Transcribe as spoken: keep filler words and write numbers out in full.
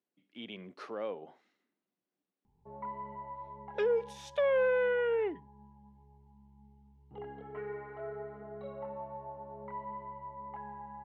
eating crow. It's Sting!